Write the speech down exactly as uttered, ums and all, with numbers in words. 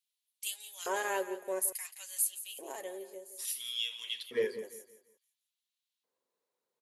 Tem um lago com as carpas assim bem laranjas. Sim, é bonito mesmo.